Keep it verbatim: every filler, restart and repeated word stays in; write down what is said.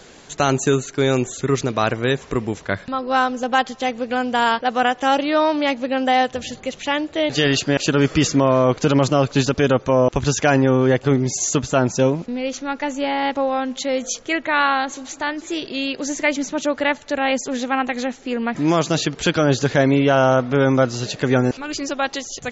Substancje uzyskując różne barwy w próbówkach. Mogłam zobaczyć, jak wygląda laboratorium, jak wyglądają te wszystkie sprzęty. Widzieliśmy, jak się robi pismo, które można odkryć dopiero po popryskaniu jakąś substancją. Mieliśmy okazję połączyć kilka substancji i uzyskaliśmy smoczą krew, która jest używana także w filmach. Można się przekonać do chemii, ja byłem bardzo zaciekawiony. Mogliśmy zobaczyć